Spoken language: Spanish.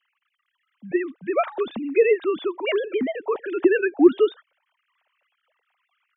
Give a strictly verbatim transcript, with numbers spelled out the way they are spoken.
De, de bajos ingresos o con el dinero con que no tiene recursos.